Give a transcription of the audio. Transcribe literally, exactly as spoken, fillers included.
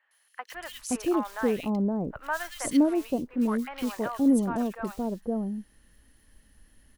I could have stayed, I could have all, stayed night, all night, but Mother sent, but Mother sent for me before anyone else had thought of going.